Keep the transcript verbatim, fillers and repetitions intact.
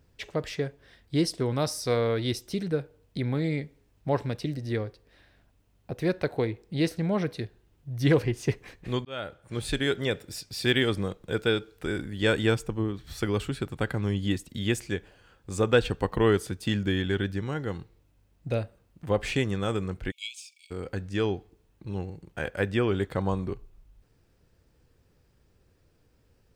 вообще, если у нас э, есть тильда, и мы можем на тильде делать? Ответ такой: если можете, делайте. Ну да, ну серьезно, нет, серьезно, это, это я, я с тобой соглашусь, это так оно и есть. И если задача покроется тильдой или редимагом, да, вообще не надо напрягать отдел, ну, отдел или команду.